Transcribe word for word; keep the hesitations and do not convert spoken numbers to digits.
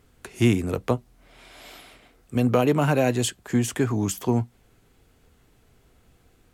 Henrapa. Men Bali Maharajas kyske hustru